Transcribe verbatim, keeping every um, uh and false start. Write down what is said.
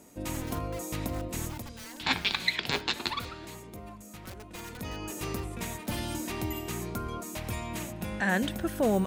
And perform